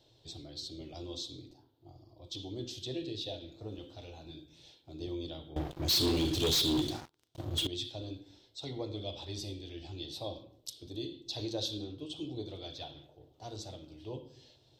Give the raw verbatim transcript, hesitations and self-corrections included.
그래서 말씀을 나누었습니다. 어, 어찌 보면 주제를 제시하는 그런 역할을 하는 어, 내용이라고 말씀을 드렸습니다. 어, 메시카는 서기관들과 바리새인들을 향해서 그들이 자기 자신들도 천국에 들어가지 않고 다른 사람들도